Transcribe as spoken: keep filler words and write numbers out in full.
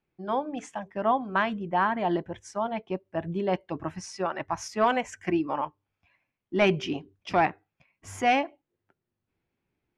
Non mi stancherò mai di dare alle persone che per diletto, professione, passione scrivono. Leggi, cioè se